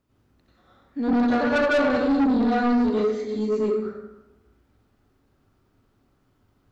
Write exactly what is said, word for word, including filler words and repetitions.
Но тогда говори не ангельский язык.